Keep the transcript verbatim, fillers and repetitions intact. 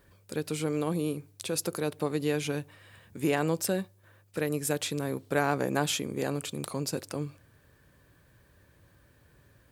Pretože mnohí častokrát povedia, že Vianoce pre nich začínajú práve našim vianočným koncertom.